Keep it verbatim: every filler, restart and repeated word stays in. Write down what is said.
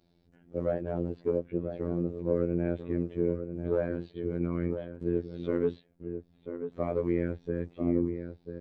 But right now, let's go up to the throne of the Lord and ask Him to bless, to anoint this service. Father, we ask that you